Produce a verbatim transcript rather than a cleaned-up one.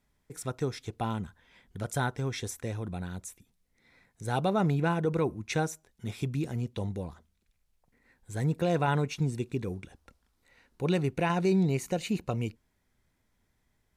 svatého Štěpána, dvacátého šestého dvanáctého Zábava mívá dobrou účast, nechybí ani tombola. Zaniklé vánoční zvyky doudleb. Podle vyprávění nejstarších pamětí